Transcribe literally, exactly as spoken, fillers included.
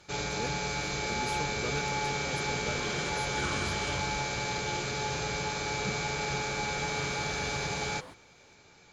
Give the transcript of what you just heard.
Ok. La mission, on va mettre un petit peu en stand-by.